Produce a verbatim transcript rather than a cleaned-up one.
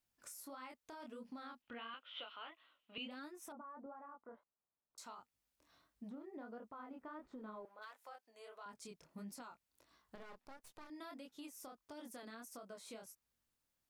स्वायत्त रूपमा प्राग शहर विधानसभाद्वारा प्रशासित छ, जुन नगरपालिका चुनाव मार्फत निर्वाचित हुन्छ र पचपन्नदेखि सत्तर जना सदस्य